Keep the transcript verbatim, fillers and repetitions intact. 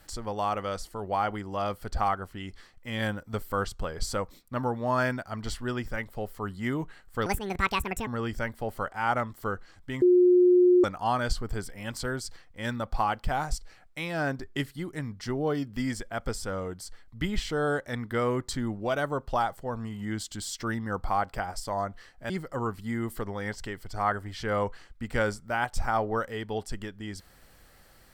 of a lot of us for why we love photography in the first place. So number one, I'm just really thankful for you for listening to the podcast. Number two, I'm really thankful for Adam for being and honest with his answers in the podcast. And if you enjoyed these episodes, be sure and go to whatever platform you use to stream your podcasts on and leave a review for the Landscape Photography Show, because that's how we're able to get these